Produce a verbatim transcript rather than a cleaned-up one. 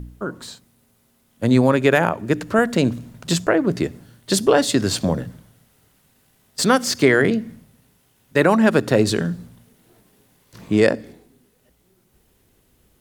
works. And you want to get out. Get the prayer team. Just pray with you. Just bless you this morning. It's not scary. They don't have a taser yet.